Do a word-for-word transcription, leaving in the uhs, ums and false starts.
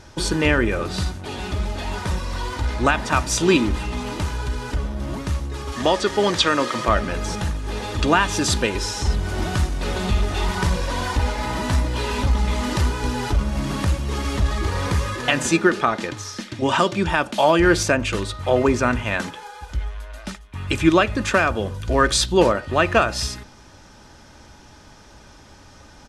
Scenarios. Laptop sleeve. Multiple internal compartments. Glasses space. And secret pockets will help you have all your essentials always on hand. If you like to travel or explore like us,